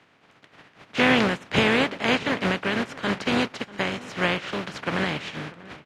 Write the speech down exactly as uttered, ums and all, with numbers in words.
During this period, Asian immigrants continued to face racial discrimination.